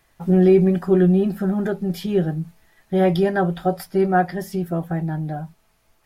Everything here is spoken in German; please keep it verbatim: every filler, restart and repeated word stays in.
Arten leben in Kolonien von hunderten Tieren, reagieren aber trotzdem aggressiv aufeinander.